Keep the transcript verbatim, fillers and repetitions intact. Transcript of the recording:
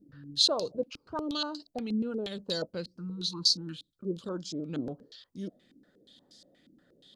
So the trauma, I mean, you and I are therapists, and those listeners who've heard you know, you